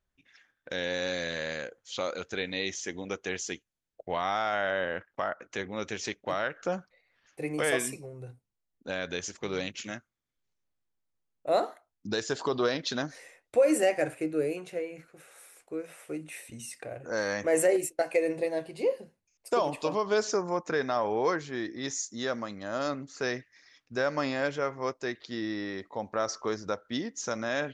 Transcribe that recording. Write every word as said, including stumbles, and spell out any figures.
É, só, eu treinei segunda, terça e quarta, segunda, terça e Eu quarta. treinei só Foi, segunda. é, daí você ficou doente, né? Hã? Daí você ficou doente, né? Pois é, cara, fiquei doente, aí ficou, foi difícil, cara. É, Mas aí, você tá querendo treinar que dia? Desculpa então, te tô, vou cortar. ver se eu vou treinar hoje e, e amanhã, não sei. Daí amanhã já vou ter que comprar as coisas da pizza, né?